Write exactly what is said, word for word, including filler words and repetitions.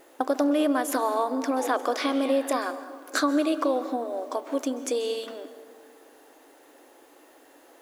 แล้วก็ต้องรีบมาซ้อมโทรศัพท์ก็แทบไม่ได้จับเขาไม่ได้โกหกก็พูดจริงๆ